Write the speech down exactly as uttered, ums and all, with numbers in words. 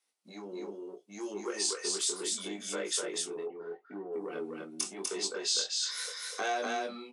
your your risk, the risk that you face within your your um, your business. Um,